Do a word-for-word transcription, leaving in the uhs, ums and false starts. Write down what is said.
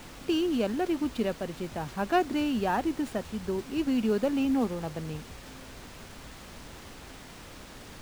Tea ಎಲ್ಲರಿಗೂ ಚಿರಪರಿಚಿತ. ಹಾಗಾದ್ರೆ ಯಾರಿದು ಸತ್ತಿದ್ದು ಈ ವಿಡಿಯೋದಲ್ಲಿ ನೋಡೋಣ ಬನ್ನಿ.